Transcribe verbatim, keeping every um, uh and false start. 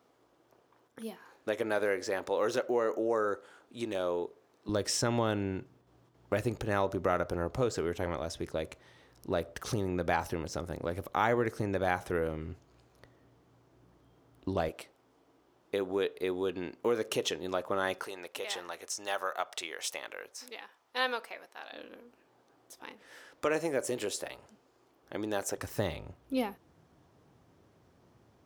Yeah. Like another example, or is it, or or you know, like someone, I think Penelope brought up in her post that we were talking about last week, like like cleaning the bathroom or something. Like if I were to clean the bathroom, like it would it wouldn't, or the kitchen. Like when I clean the kitchen, yeah. like it's never up to your standards. Yeah, and I'm okay with that. I don't know. It's fine. But I think that's interesting. I mean, that's like a thing. Yeah.